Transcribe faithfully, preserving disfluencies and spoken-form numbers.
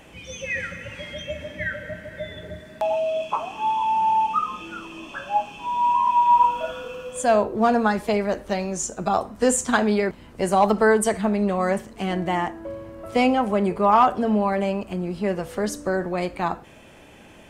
So one of my favorite things about this time of year is all the birds are coming north, and that thing of when you go out in the morning and you hear the first bird wake up.